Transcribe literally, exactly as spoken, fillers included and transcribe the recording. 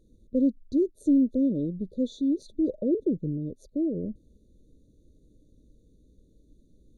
But it did seem funny because she used to be older than me at school.